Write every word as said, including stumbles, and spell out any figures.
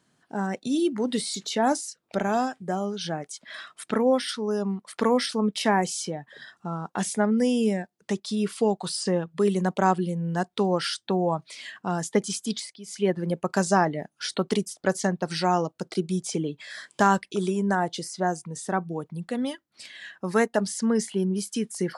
И буду сейчас продолжать. В прошлом, в прошлом часе основные такие фокусы были направлены на то, что э, статистические исследования показали, что тридцать процентов жалоб потребителей так или иначе связаны с работниками. В этом смысле инвестиции в